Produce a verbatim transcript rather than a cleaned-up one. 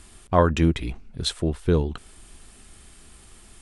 Our duty is fulfilled.